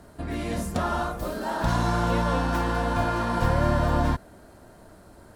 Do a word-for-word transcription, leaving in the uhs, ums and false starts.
Be a star for life.